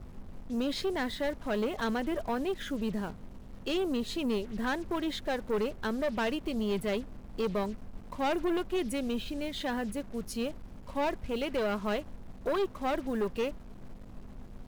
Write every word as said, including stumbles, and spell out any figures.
Machine আসার ফলে আমাদের অনেক সুবিধা। এই মেশিনে ধান পরিষ্কার করে আমরা বাড়িতে নিয়ে যাই এবং খড়গুলোকে যে মেশিনের সাহায্যে কুচিয়ে খড় ফেলে দেওয়া হয়, ওই খড়গুলোকে